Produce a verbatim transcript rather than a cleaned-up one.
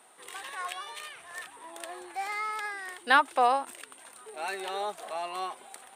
Napa? Ayo, kalau